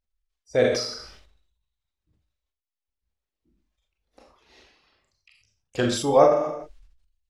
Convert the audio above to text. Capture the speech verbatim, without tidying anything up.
sept. Quelle sourate